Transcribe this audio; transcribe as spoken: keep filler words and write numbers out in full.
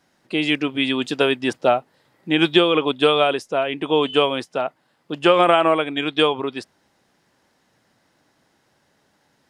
KG to PG ఉచిత విద్య ఇస్తా, నిరుద్యోగులకు ఉద్యోగాలు ఇస్తా, ఇంటికో ఉద్యోగం ఇస్తా, ఉద్యోగం రాని వాళ్ళకి నిరుద్యోగ భృతి ఇస్తా.